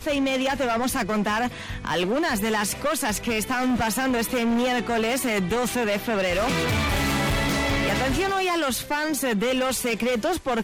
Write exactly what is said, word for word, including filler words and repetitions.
y media te vamos a contar algunas de las cosas que están pasando este miércoles doce de febrero. Y atención hoy a los fans de Los Secretos, porque